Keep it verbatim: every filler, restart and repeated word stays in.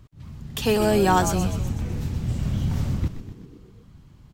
Kayla Yazzie.